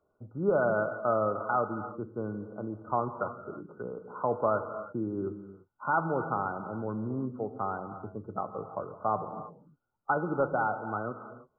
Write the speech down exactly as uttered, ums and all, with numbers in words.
idea of how these systems and these constructs that we create help us to have more time and more meaningful time to think about those harder problems. I think about that in my own